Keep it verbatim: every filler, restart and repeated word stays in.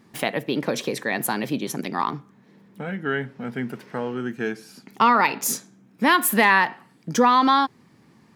fit of being Coach K's grandson if you do something wrong. I agree. I think that's probably the case. All right. That's that. Drama.